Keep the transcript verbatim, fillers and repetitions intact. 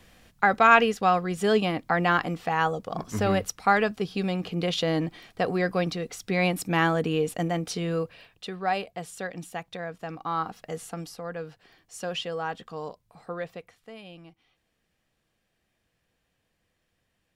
Our bodies, while resilient, are not infallible. Mm-hmm. So it's part of the human condition that we are going to experience maladies, and then to to write a certain sector of them off as some sort of sociological horrific thing.